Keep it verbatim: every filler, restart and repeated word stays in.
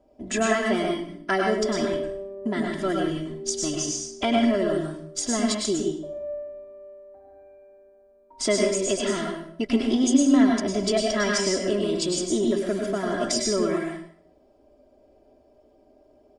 Drive in, I will type, mount volume, space, N colon, slash T. So this is how you can easily mount and eject I S O images either from File Explorer